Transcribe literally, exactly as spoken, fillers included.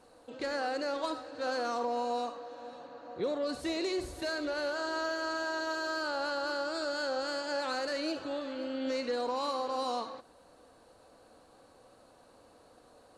كان غفارا يرسل السماء عليكم مدرارا